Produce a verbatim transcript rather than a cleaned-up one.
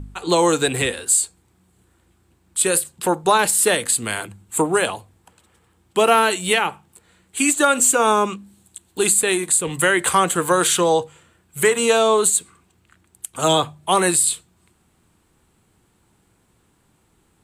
lower than his. Just for blast sakes, man. For real. But, uh, yeah. He's done some, at least say, some very controversial videos uh, on his